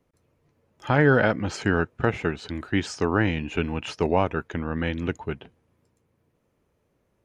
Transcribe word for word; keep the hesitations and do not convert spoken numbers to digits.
Higher atmospheric pressures increase the range in which the water can remain liquid.